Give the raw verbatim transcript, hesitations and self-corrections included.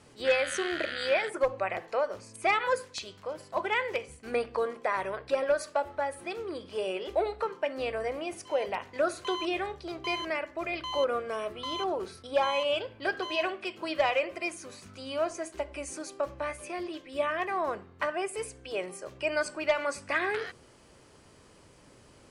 y es un riesgo para todos, seamos chicos o grandes. Me contaron que a los papás de Miguel, un compañero de mi escuela, los tuvieron que internar por el coronavirus y a él lo tuvieron que cuidar entre sus tíos hasta que sus papás se aliviaron. A veces pienso que nos cuidamos tan